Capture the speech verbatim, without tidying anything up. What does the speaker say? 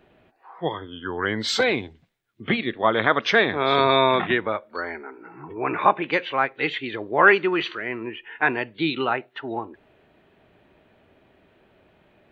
Why, you're insane. Beat it while you have a chance. Oh, give up, Brannon. When Hoppy gets like this, he's a worry to his friends and a delight to one.